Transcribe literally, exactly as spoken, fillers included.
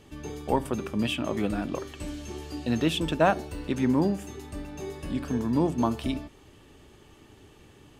or for the permission of your landlord. In addition to that, if you move, you can remove monkey